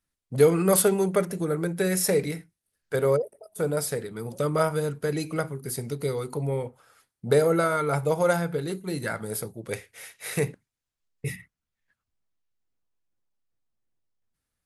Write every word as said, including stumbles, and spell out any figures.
Yo no soy muy particularmente de series, pero esta suena serie. Me gusta más ver películas porque siento que voy como, veo la- las dos horas de película y ya me desocupé.